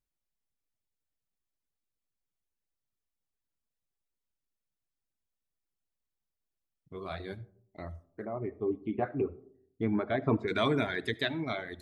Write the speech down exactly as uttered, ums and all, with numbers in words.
ngược lại vậy. À, cái đó thì tôi chưa chắc được, nhưng mà cái không thể đối là chắc chắn là